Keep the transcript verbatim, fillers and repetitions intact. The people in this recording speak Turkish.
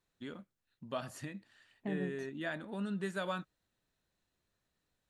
diyor bazen. Ee, Evet. Yani onun dezavantajı